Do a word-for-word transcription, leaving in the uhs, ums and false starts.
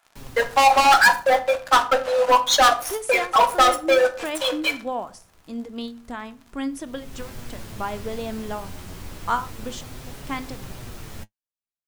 The former Athletic Company workshops this in Oakville Prison was, in the meantime, principally directed by William Laud, Archbishop of Canterbury.